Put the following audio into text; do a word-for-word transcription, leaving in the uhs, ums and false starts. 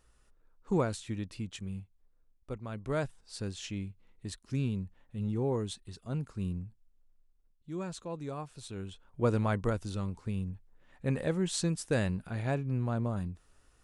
Who asked you to teach me? But my breath, says she, is clean, and yours is unclean. You ask all the officers whether my breath is unclean, and ever since then I had it in my mind.